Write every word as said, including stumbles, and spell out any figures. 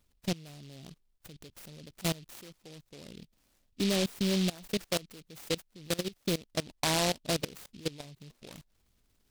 phenomenal prediction with a current tier four authority. You know, seeing massive focus is just the very thing of all others you're longing for.